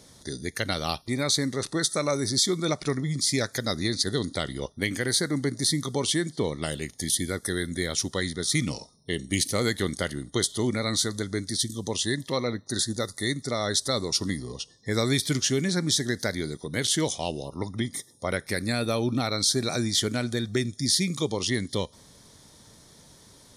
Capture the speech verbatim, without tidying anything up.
de Canadá, quienes en respuesta a la decisión de la provincia canadiense de Ontario de encarecer un veinticinco por ciento la electricidad que vende a su país vecino, en vista de que Ontario ha impuesto un arancel del veinticinco por ciento a la electricidad que entra a Estados Unidos. He dado instrucciones a mi secretario de Comercio, Howard Lutnick, para que añada un arancel adicional del veinticinco por ciento